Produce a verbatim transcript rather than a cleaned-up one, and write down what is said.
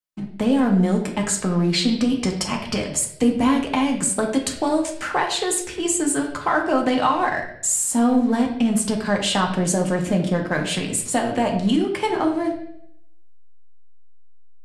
They are milk expiration date detectives. They bag eggs like the twelve precious pieces of cargo they are. So let Instacart shoppers overthink your groceries so that you can over...